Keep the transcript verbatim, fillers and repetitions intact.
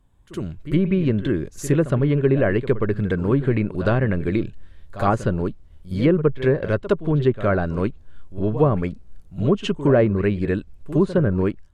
மற்றும் பிபி என்று சில சமயங்களில் அழைக்கப்படுகின்ற நோய்களின் உதாரணங்களில் காசநோய், இயல்பற்ற இரத்தப்பூஞ்சை காளான் நோய், ஒவ்வாமை, மூச்சுக்குழாய் நுரையீரல், பூசன நோய்